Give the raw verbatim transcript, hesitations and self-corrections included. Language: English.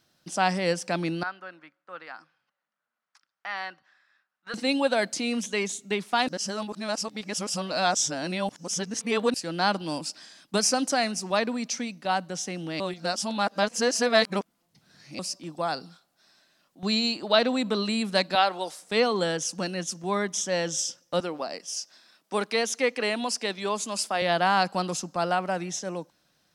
mensaje es Caminando en Victoria. And the thing with our teams, they they find that but sometimes, why do we treat God the same way? Igual. We, why do we believe that God will fail us when His word says otherwise? ¿Por qué es que creemos que Dios nos fallará cuando su palabra dice lo